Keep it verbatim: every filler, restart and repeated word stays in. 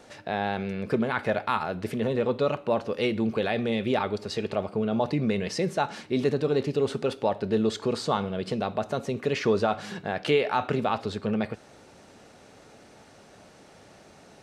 ehm, il man hacker ha definitivamente rotto il rapporto e dunque la M V Agosta si ritrova con una moto in meno e senza il detenitore del titolo Supersport dello scorso anno, una vicenda abbastanza incresciosa eh, che ha privato secondo me